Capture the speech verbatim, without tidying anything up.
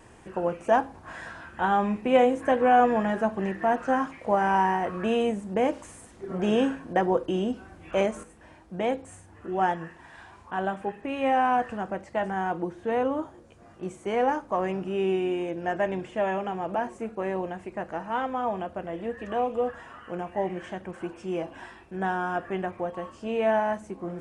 kwa WhatsApp. Um, pia Instagram unaweza kunipata kwa Deesbex, D E E S Bex one. Alafu pia tunapatikana Buswelu Isela, kwa wengi nadhani mshawaona mabasi, kwa hiyo unafika Kahama, unapanda juu kidogo, unakuwa umeshatufikia. Napenda kuwatakia siku